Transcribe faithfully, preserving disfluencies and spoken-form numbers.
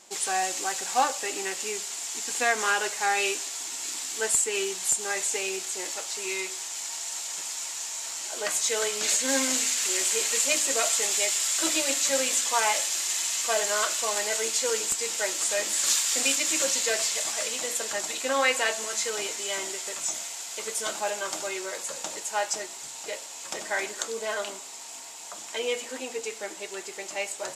So I like it hot, but you know, if you, you prefer a milder curry, less seeds, no seeds, you know, it's up to you. Less chilies, there's, there's heaps of options here. Cooking with chili is quite, quite an art form, and every chili is different, so it can be difficult to judge heatness sometimes, but you can always add more chili at the end if it's, if it's not hot enough for you, where it's, it's hard to get the curry to cool down. And you know, if you're cooking for different people with different taste buds,